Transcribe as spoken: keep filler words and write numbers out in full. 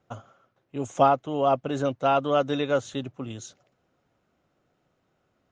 e o fato apresentado à delegacia de polícia.